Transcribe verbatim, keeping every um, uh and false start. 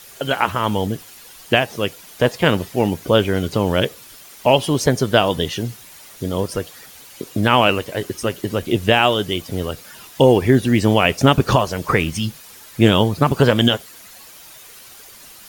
the aha moment. That's like that's kind of a form of pleasure in its own right. Also, a sense of validation. You know, it's like now I like it's like it's like it validates me. Like, oh, here's the reason why. It's not because I'm crazy. You know, it's not because I'm a nut.